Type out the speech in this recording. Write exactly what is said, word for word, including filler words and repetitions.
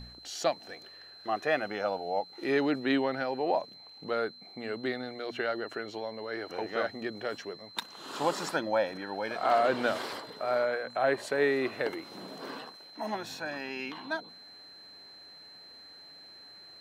something. Montana would be a hell of a walk. It would be one hell of a walk. But, you know, being in the military, I've got friends along the way. Hopefully I can get in touch with them. So what's this thing weigh? Have you ever weighed it? Uh, no. Uh, I say heavy. I'm going to say not